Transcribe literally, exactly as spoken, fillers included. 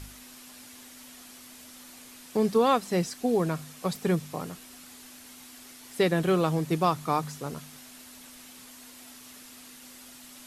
Hon tog av sig skorna och strumporna. Sedan rullade hon tillbaka axlarna.